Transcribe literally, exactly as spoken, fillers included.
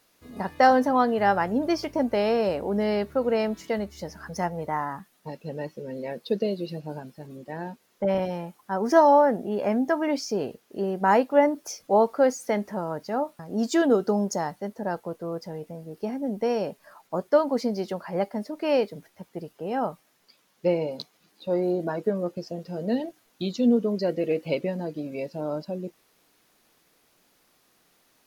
낙다운 상황이라 많이 힘드실 텐데 오늘 프로그램 출연해 주셔서 감사합니다. 아, 별 말씀을요. 초대해 주셔서 감사합니다. 네, 아, 우선 이 엠더블유씨, 이 Migrant Workers Center죠. 아, 이주 노동자 센터라고도 저희는 얘기하는데 어떤 곳인지 좀 간략한 소개 좀 부탁드릴게요. 네, 저희 Migrant Workers Center는 이주 노동자들을 대변하기 위해서 설립